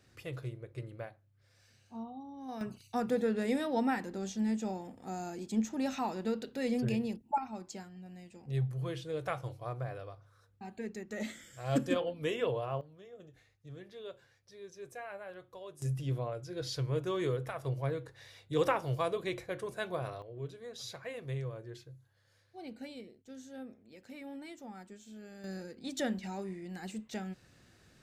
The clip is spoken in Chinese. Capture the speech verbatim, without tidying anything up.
片可以卖给你卖。哦哦，对对对，因为我买的都是那种呃已经处理好的，都都都已经给对，你挂好浆的那种。你不会是那个大统华买的吧？啊，对对对，啊，对啊，我没有啊，我没有你你们这个这个这个加拿大就是高级地方，这个什么都有，大统华就有大统华都可以开个中餐馆了，我这边啥也没有啊，就是。不过你可以就是也可以用那种啊，就是一整条鱼拿去蒸，